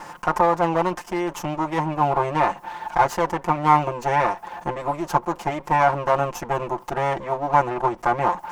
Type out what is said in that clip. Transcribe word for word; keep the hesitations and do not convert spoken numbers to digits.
카터 장관은 특히 중국의 행동으로 인해 아시아 태평양 문제에 미국이 적극 개입해야 한다는 주변국들의 요구가 늘고 있다며